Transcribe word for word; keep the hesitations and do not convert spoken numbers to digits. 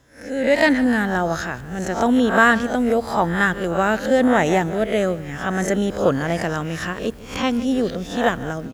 คือด้วยการทำงานเราอะค่ะมันจะต้องมีบ้างที่ต้องยกของหนักหรือว่าเคลื่อนไหวอย่างรวดเร็วอย่างเงี้ยค่ะมันจะมีผลอะไรกับเราไหมคะไอ้แท่งที่อยู่ตรงที่หลังเรา